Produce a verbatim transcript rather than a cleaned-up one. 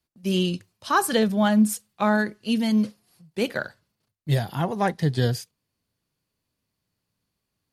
the positive ones are even bigger. Yeah, I would like to just